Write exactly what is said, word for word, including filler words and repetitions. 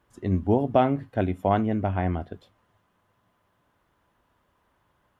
In Burbank, Kalifornien beheimatet.